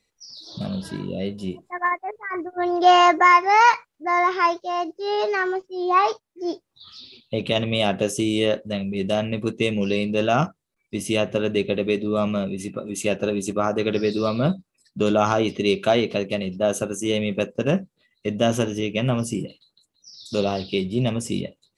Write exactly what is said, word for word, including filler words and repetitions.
නවසීයයි G. එතකොට සඳුන්ගේ බර දොළහයි කිලෝජූල් නවසීයයි G. ඒ කියන්නේ මේ අටසීය දැන් බෙදන්නේ පුතේ මුලින් ඉඳලා විසිහතර දෙකට බෙදුවම විසිහතර විසිපහ දෙකට බෙදුවම දොළහයි ඉතිරි එකයි ඒක කියන්නේ එක්දාස් අටසීයයි මේ පැත්තට එක්දාස් අටසීය කියන්නේ නවසීයයි. දොළහයි කිලෝජූල් නවසීයයි.